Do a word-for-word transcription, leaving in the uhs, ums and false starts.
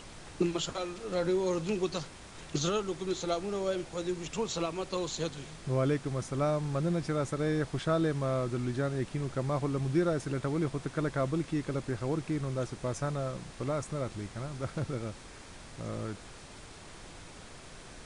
مشال رادیو اوردونکو ته زړه لکم سلامونه وایم خو دې ټول سلامت او صحت وي. وعلیکم السلام. مننه چې را سره خوشاله ما ذل جان یقینو کما خو مدیر اصل ټولې خو ته کله کابل کې کله پیښور کې نو داسې پاسانه پلاس نه راتلی کنه دا